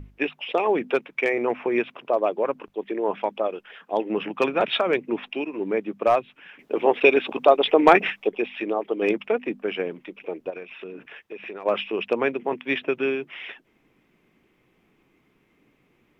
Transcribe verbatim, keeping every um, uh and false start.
de execução, e tanto quem não foi executada agora, porque continuam a faltar algumas localidades, sabem que no futuro, no médio prazo, vão ser executadas também. Portanto, esse sinal também é importante, e depois é muito importante dar esse, esse sinal às pessoas. Também do ponto de vista de